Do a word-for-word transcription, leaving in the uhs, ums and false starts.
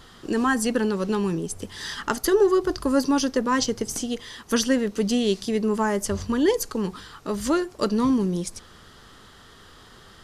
Нема зібрано в одному місці. А в цьому випадку ви зможете бачити всі важливі події, які відбуваються в Хмельницькому, в одному місці.